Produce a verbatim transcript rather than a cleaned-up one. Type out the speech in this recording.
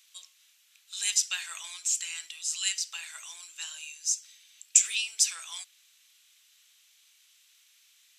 lives by her own standards, lives by her own values, dreams her own